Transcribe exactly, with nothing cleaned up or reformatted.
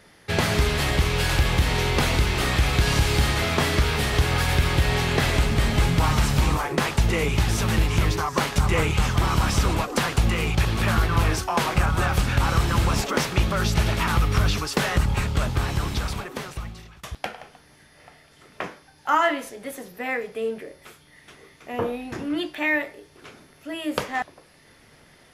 Something in here's not right today. Why am I so uptight today? Paranoia is all I got left. I don't know what stressed me first, how the pressure was fed, but I know just what it feels like to... Obviously, this is very dangerous. And you need parents. Please have...